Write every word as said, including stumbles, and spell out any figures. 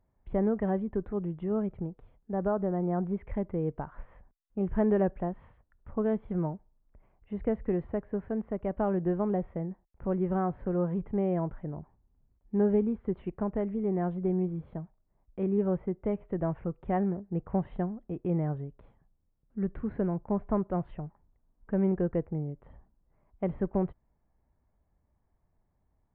Piano gravitent autour du duo rythmique, d'abord de manière discrète et éparse. Ils prennent de la place, progressivement, jusqu'à ce que le saxophone s'accapare le devant de la scène pour livrer un solo rythmé et entraînant. Novellis se suit quant à lui l'énergie des musiciens et livre ses textes d'un flot calme mais confiant et énergique. Le tout sonne en constante tension, comme une cocotte minute. Elle se compte